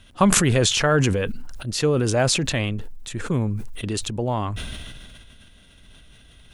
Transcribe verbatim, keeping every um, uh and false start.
Humphrey has charge of it until it is ascertained to whom it is to belong.